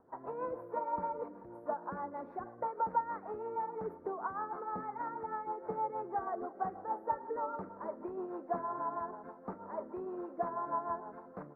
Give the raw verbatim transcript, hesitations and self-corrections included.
Isel, saan ang siyakte babae? Alisto aman, alay, regalo basta sa blog. Adiga, adiga.